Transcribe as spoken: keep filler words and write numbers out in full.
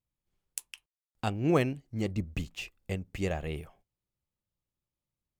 Ang'wen nyadibich en piero ariyo.